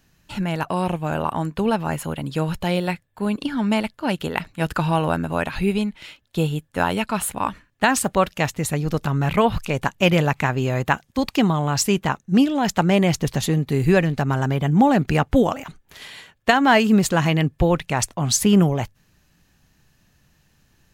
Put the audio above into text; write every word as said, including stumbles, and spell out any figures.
Meillä arvoilla on tulevaisuuden johtajille kuin ihan meille kaikille, jotka haluamme voida hyvin, kehittyä ja kasvaa. Tässä podcastissa jututamme rohkeita edelläkävijöitä tutkimalla sitä, millaista menestystä syntyy hyödyntämällä meidän molempia puolia. Tämä ihmisläheinen podcast on sinulle